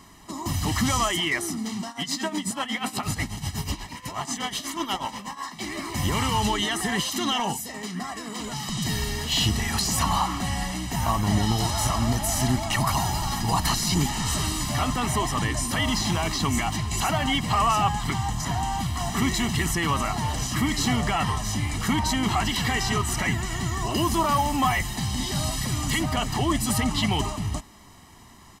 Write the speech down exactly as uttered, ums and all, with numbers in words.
徳川家康、石田三成が参戦。わしは火となろう。夜をも癒せる火となろう。秀吉様、あの者を斬滅する許可を私に。簡単操作でスタイリッシュなアクションがさらにパワーアップ。空中牽制技、空中ガード、空中弾き返しを使い大空を舞え。天下統一戦記モード。